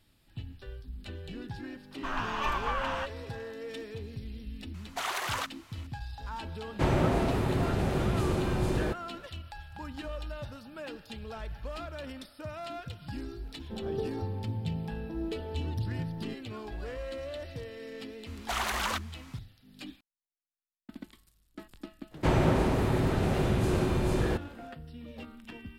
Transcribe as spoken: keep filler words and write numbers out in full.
You're drifting away. I don't know what you've done, but your love is melting like butter in sun. You, you, you're drifting away.